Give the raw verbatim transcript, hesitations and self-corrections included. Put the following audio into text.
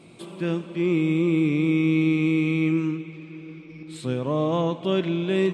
مستقيم صراط الذين